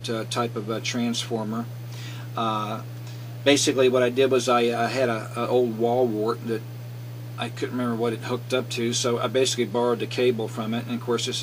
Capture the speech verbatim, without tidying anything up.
uh, type of a transformer. Uh, basically what I did was I, I had a, a old wall wart that I couldn't remember what it hooked up to, so I basically borrowed the cable from it, and of course this